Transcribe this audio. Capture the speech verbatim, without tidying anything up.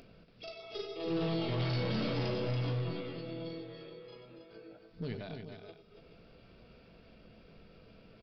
Look at that. Look at that.